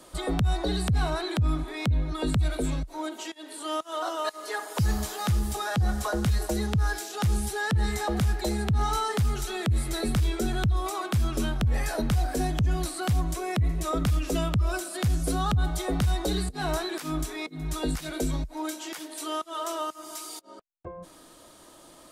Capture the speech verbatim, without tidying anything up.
Тебя нельзя любить, но сердцу хочется. Я под шофе, подвезти на шоссе. Я проклинаю жизнь, нас не вернуть уже. Я так хочу забыть, но душа просится. Тебя нельзя любить, но сердцу хочется.